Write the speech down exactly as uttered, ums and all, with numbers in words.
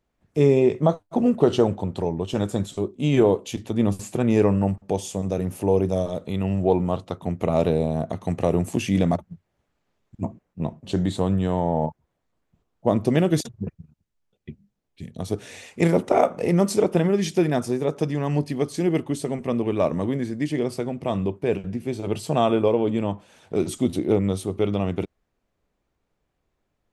E- ma comunque c'è un controllo, cioè nel senso io, cittadino straniero, non posso andare in Florida in un Walmart a comprare, a comprare un fucile, ma no, no, c'è bisogno quantomeno che sia... Sì, sì, ass- In realtà e non si tratta nemmeno di cittadinanza, si tratta di una motivazione per cui sta comprando quell'arma. Quindi se dici che la stai comprando per difesa personale, loro vogliono... eh, scusi, ehm, scu- perdonami,